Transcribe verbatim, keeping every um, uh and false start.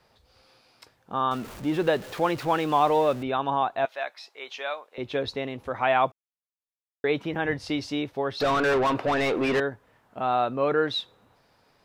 Um, these are the twenty twenty model of the Yamaha F X H O, H O standing for high output. eighteen hundred c c, four cylinder, one point eight liter uh, motors.